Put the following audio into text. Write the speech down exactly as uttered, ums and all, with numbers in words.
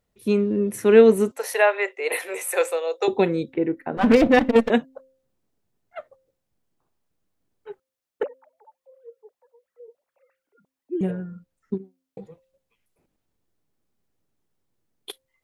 近、それをずっと調べているんですよ。その、どこに行けるかなみたいな。いや、そう